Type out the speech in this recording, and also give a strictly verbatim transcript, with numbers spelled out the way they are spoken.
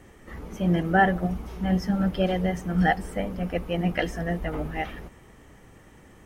Sin embargo, Nelson no quiere desnudarse ya que tiene calzones de mujer.